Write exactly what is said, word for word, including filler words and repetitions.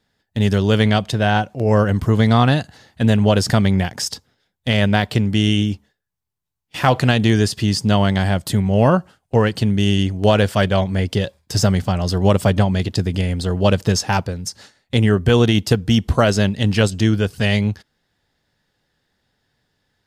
and either living up to that or improving on it, and then what is coming next. And that can be, how can I do this piece knowing I have two more? Or it can be, what if I don't make it to semifinals? Or what if I don't make it to the games? Or what if this happens? And your ability to be present and just do the thing